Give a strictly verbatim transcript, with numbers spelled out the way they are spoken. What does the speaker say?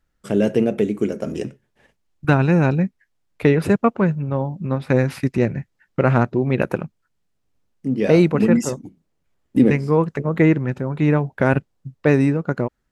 Ojalá tenga película también. Dale, dale. Que yo sepa, pues no, no sé si tiene. Pero ajá, tú míratelo. Ey, Ya, por cierto, buenísimo. Dime. tengo, tengo que irme, tengo que ir a buscar un pedido que acabo